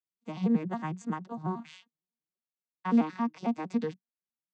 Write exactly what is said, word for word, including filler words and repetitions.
der Himmel bereits matt orange. Alecha kletterte durch